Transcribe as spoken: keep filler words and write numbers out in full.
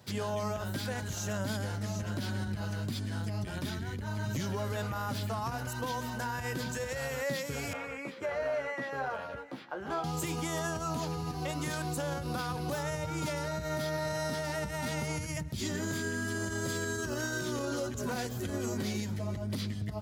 your affection. You were in my thoughts both night and day. Yeah, I look to you and you turn my way. Yeah. You looked right through me.